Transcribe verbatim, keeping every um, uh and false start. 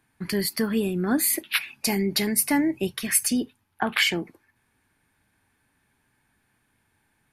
Tori Amos, Jan Johnston et Kirsty Hawkshaw.